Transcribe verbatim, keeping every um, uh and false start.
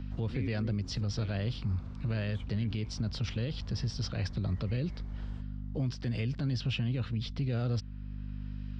aber wir werden damit sie was erreichen, weil denen geht es nicht so schlecht, das ist das reichste Land der Welt. Und den Eltern ist wahrscheinlich auch wichtiger, dass